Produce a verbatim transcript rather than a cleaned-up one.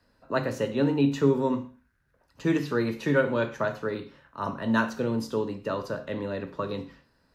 Like I said, you only need two of them, two to three. If two don't work, try three. Um, and that's going to install the Delta emulator plugin.